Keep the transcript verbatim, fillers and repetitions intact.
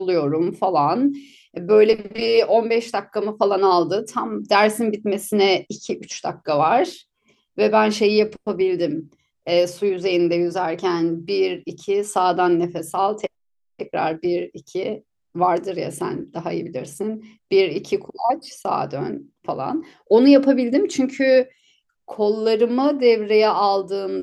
oluyorum falan. Böyle bir on beş dakikamı falan aldı. Tam dersin bitmesine iki üç dakika var. Ve ben şeyi yapabildim. E, su yüzeyinde yüzerken bir iki sağdan nefes al. Tekrar bir iki vardır ya, sen daha iyi bilirsin. Bir iki kulaç sağa dön falan. Onu yapabildim çünkü kollarımı devreye aldığımda